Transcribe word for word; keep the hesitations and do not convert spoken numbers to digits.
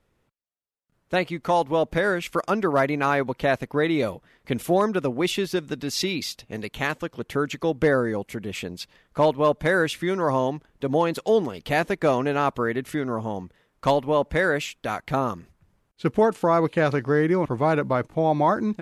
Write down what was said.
Thank you, Caldwell Parish, for underwriting Iowa Catholic Radio. Conform to the wishes of the deceased and to Catholic liturgical burial traditions. Caldwell Parish Funeral Home, Des Moines' only Catholic-owned and operated funeral home. caldwell parish dot com. Support for Iowa Catholic Radio provided by Paul Martin